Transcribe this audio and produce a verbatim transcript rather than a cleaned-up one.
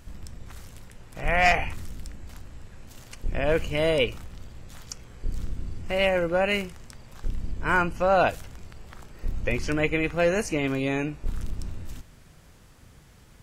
Ah. Okay. Hey everybody, I'm Fuck. Thanks for making me play this game again.